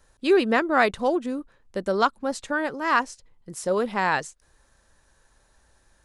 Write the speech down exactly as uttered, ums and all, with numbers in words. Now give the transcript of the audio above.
You remember I told you that the luck must turn at last, and so it has.